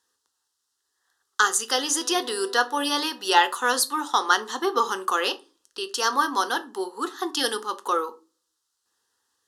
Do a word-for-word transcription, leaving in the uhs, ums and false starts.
আজিকালি যেতিয়া দুয়োটা পৰিয়ালে বিয়াৰ খৰচবোৰ সমানভাৱে বহন কৰে, তেতিয়া মই মনত বহুত শান্তি অনুভৱ কৰোঁ।